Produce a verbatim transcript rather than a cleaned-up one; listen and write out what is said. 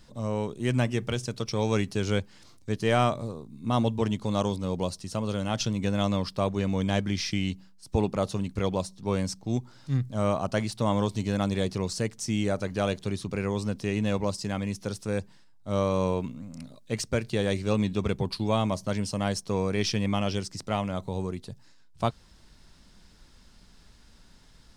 Jednak je presne to, čo hovoríte, že viete, ja mám odborníkov na rôzne oblasti. Samozrejme, náčelník generálneho štábu je môj najbližší spolupracovník pre oblasť vojenskú mm. a takisto mám rôznych generálnych riaditeľov sekcií a tak ďalej, ktorí sú pre rôzne tie iné oblasti na ministerstve uh, experti a ja ich veľmi dobre počúvam a snažím sa nájsť to riešenie manažersky správne, ako hovoríte. Fakt